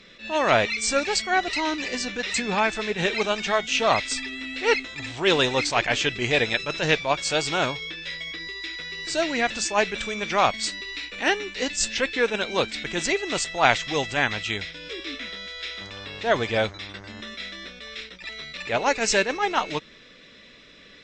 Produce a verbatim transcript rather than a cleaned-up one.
Alright, so this Graviton is a bit too high for me to hit with uncharged shots. It really looks like I should be hitting it, but the hitbox says no. So we have to slide between the drops. And it's trickier than it looks, because even the splash will damage you. There we go. Yeah, like I said, it might not look